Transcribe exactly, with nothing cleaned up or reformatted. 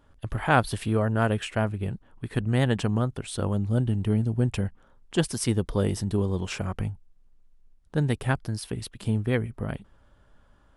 And perhaps if you are not extravagant, we could manage a month or so in London during the winter, just to see the plays and do a little shopping." Then the captain's face became very bright.